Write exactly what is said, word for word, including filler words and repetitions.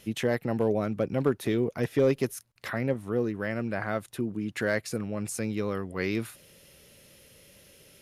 track, number one, but number two, I feel like it's kind of really random to have two Wii tracks in one singular wave.